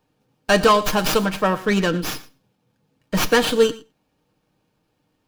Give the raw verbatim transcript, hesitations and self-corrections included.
adults have so much more freedoms, especially